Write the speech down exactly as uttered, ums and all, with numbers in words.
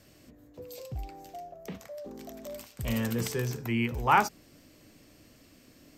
And this is the last